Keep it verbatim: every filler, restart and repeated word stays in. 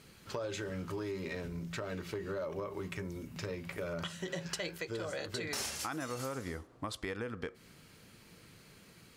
pleasure and glee in trying to figure out what we can take. Uh, take Victoria to. I never heard of you. Must be a little bit.